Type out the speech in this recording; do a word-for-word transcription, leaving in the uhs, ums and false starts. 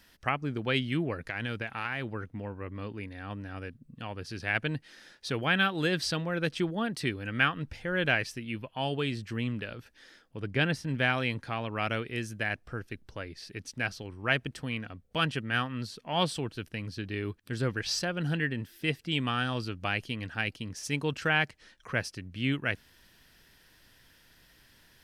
probably the way you work. I know that I work more remotely now, now that all this has happened. So why not live somewhere that you want to, in a mountain paradise that you've always dreamed of? Well, the Gunnison Valley in Colorado is that perfect place. It's nestled right between a bunch of mountains, all sorts of things to do. There's over seven hundred fifty miles of biking and hiking single track, Crested Butte right